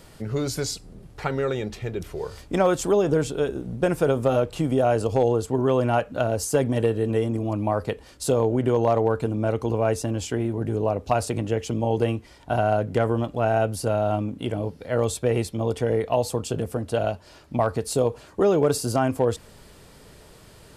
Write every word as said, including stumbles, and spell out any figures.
Who's this primarily intended for? You know, it's really, there's a benefit of uh, Q V I as a whole is we're really not uh, segmented into any one market. So we do a lot of work in the medical device industry. We do a lot of plastic injection molding, uh, government labs, um, you know, aerospace, military, all sorts of different uh, markets. So really what it's designed for is